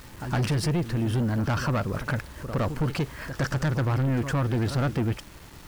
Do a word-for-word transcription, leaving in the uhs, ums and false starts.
الجزیرې تلویزیون نن دا خبر ورکړ. په راپور کې د قطر د بهرنیو چارو د وزارت د